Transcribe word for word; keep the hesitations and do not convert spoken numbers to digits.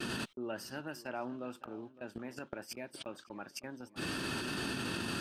La seda serà un dels productes més apreciats pels comerciants estrangers.